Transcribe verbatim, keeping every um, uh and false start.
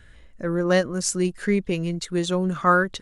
and relentlessly creeping into his own heart